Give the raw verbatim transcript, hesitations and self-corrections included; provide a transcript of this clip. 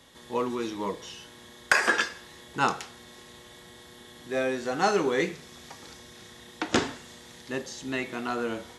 always works. Now, there is another way. Let's make another